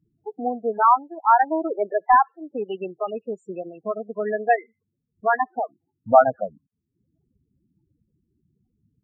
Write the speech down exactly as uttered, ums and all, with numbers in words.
மூன்று நான்கு அறுநூறு என்ற கேப்டன் சேவையின் தொலைபேசி எண்ணை தொடர்பு கொள்ளுங்கள். வணக்கம். வணக்கம்.